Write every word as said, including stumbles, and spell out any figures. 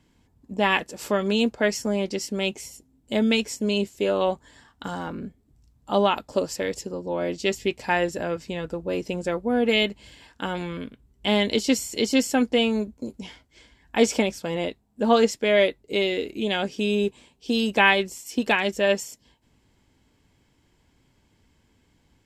that for me personally, it just makes, it makes me feel um, a lot closer to the Lord, just because of, you know, the way things are worded. Um, and it's just, it's just something, I just can't explain it. The Holy Spirit, is, you know, he, he guides, he guides us.